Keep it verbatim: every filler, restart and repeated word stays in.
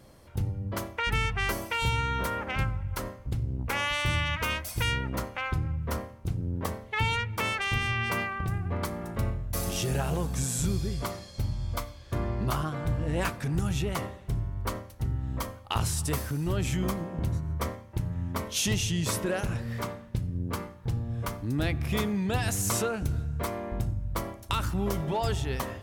Žralok zuby má jak nože a z těch nožů čiší strach. Meky mes, ach můj bože,